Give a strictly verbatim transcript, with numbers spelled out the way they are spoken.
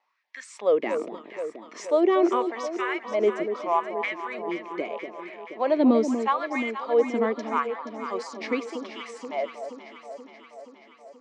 The Slowdown. The Slowdown offers five minutes of calm every weekday. One of the most celebrated poets of our time, host Tracy K. Smith.